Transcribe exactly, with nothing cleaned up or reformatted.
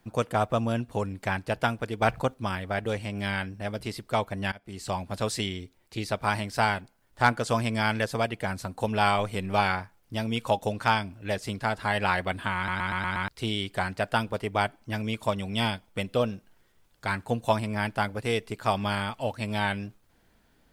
คดกาประเมินผลการจัดตั้งปฏิบัติกฎหมายว่าโดยแรงงานในวันที่สิบเก้ากันยายนปีสองพันยี่สิบสี่ที่สภาแห่งชาติทางกระทรวงแรงงานและสวัสดิการสังคมลาวเห็นว่ายังมีข้อคงค้างและสิ่งท้าทายหลายปัญหาที่การจัดตั้งปฏิบัติยังมีข้อยุ่งยากเป็นต้นการคุ้มครองแรงงานต่างประเทศที่เข้ามาออกแรงงาน